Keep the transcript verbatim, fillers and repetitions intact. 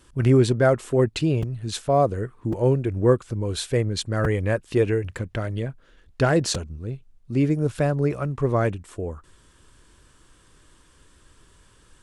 When he was about fourteen, his father, who owned and worked the most famous marionette theater in Catania, died suddenly, leaving the family unprovided for.